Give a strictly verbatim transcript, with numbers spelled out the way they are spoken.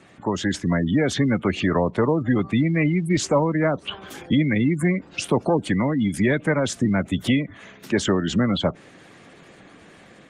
Το σύστημα υγείας είναι το χειρότερο, διότι είναι ήδη στα όρια του. Είναι ήδη στο κόκκινο, ιδιαίτερα στην Αττική και σε ορισμένες